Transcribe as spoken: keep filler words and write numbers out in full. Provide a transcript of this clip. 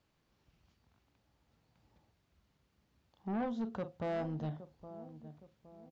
музыка панда